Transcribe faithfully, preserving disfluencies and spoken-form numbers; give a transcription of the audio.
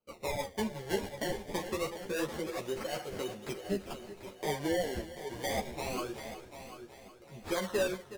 Of this episode depicts a world that has jumped out